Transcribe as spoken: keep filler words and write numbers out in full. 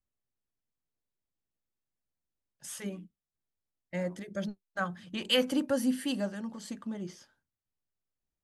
Sim, é tripas, não. E- É tripas e fígado, eu não consigo comer isso.